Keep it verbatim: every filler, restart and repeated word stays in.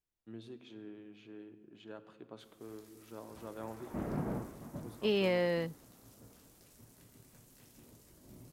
Musique, j'ai j'ai j'ai appris parce que genre j'avais envie, tout Et simplement. euh,